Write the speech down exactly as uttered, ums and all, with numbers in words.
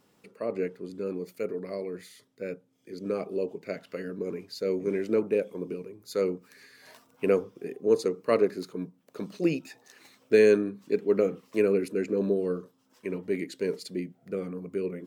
The project was done with federal dollars that is not local taxpayer money. So, and there's no debt on the building. So, you know, once a project is com- complete, then it, we're done. You know, there's there's no more, you know, big expense to be done on the building.